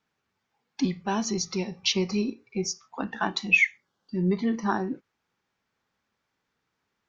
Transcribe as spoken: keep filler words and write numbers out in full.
Die Basis der Ceti ist quadratisch, der Mittelteil